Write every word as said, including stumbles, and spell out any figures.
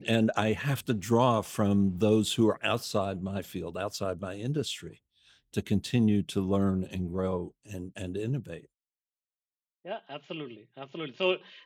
And I have to draw from those who are outside my field, outside my industry, to continue to learn and grow and and innovate. Yeah, absolutely, absolutely. So